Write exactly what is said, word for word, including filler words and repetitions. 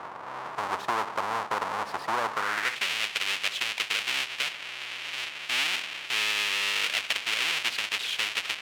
producidos también por necesidad y por obligación, una prolongación cooperativista, y eh, a partir de ahí empieza un proceso